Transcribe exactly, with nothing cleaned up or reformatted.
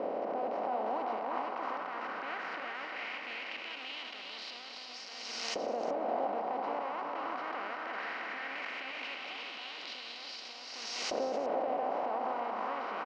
saúde muito voltado pessoal e equipamento da administração pública direta e indireta na missão de combate aos focos de proliferação do Aedes aegypti.